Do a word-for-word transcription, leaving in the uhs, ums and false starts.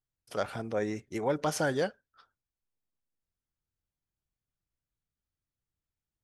trabajando ahí. Igual pasa allá.